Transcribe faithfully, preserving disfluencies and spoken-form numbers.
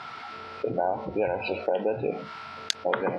But now, to be honest, it's quite better. Okay.